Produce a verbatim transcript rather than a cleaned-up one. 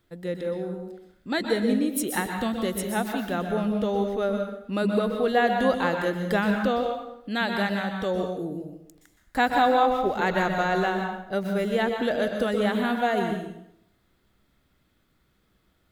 geɖewo. Mede miniti atɔ̃ teti hafi Gabontɔwo ƒe megbeƒola do age gãtɔ na Ghanatɔwo o. Kaka woaƒo aɖaba la, evelia kple etɔ̃lia hã va yi.